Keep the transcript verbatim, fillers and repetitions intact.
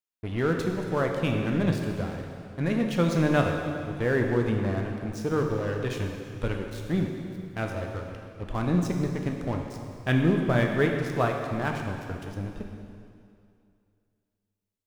A year or two before I came, their minister died, and they had chosen another, a very worthy man of considerable erudition, but of extreme, as I heard, upon insignificant points, and moved by a great dislike to national churches and opinions.